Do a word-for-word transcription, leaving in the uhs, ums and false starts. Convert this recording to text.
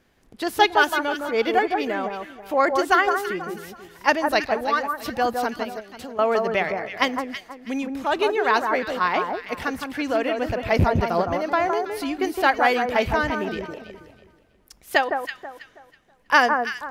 Just like Massimo created Arduino for design students, Evan's like, I want to build something to lower the barrier. And when you plug in your Raspberry Pi, it comes preloaded with a Python development environment, so you can start writing Python immediately. So, um,